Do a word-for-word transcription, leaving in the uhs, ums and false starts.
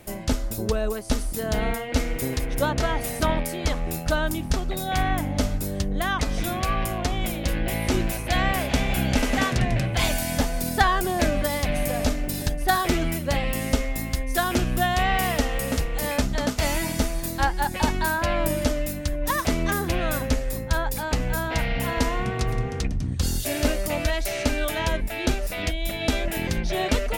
Ouais, ouais, c'est ça. Je dois pas sentir comme il faudrait. L'argent et le succès, ça me vexe, ça me vexe, ça me vexe, ça me vexe. Eh, eh, eh. Ah, ah, ah, ah. Ah, ah, ah, ah, ah, ah. Je veux qu'on mette sur la vitrine. Je veux qu'on